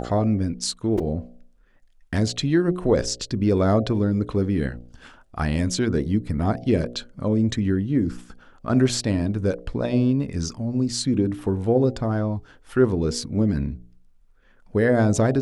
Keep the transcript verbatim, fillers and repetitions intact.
convent school. As to your request to be allowed to learn the clavier, I answer that you cannot yet, owing to your youth, understand that playing is only suited for volatile, frivolous women, whereas I